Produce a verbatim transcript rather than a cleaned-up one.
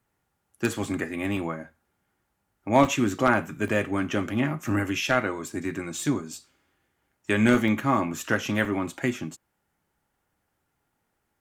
This wasn't getting anywhere, and while she was glad that the dead weren't jumping out from every shadow as they did in the sewers, the unnerving calm was stretching everyone's patience.